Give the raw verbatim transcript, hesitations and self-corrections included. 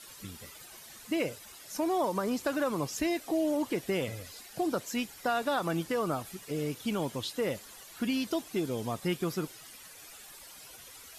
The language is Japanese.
で、その、まあ、インスタグラムの成功を受けて、今度はツイッターが、まあ、似たような、えー、機能として、フリートっていうのを、まあ、提供する